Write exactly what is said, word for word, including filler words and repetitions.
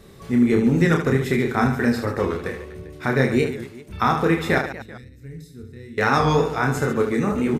ನಿಮಗೆ ಮುಂದಿನ ಪರೀಕ್ಷೆಗೆ ಕಾನ್ಫಿಡೆನ್ಸ್ ಹೊರಟೋಗುತ್ತೆ. ಹಾಗಾಗಿ ಆ ಪರೀಕ್ಷೆ ಫ್ರೆಂಡ್ಸ್ ಜೊತೆ ಯಾವ ಆನ್ಸರ್ ಬಗ್ಗೆನೂ ನೀವು